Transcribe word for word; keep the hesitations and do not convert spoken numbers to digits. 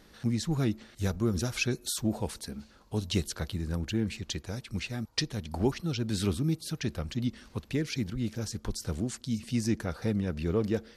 Mówi, słuchaj, ja byłem zawsze słuchowcem. Od dziecka, kiedy nauczyłem się czytać, musiałem czytać głośno, żeby zrozumieć, co czytam. Czyli od pierwszej, drugiej klasy podstawówki, fizyka, chemia, biologia,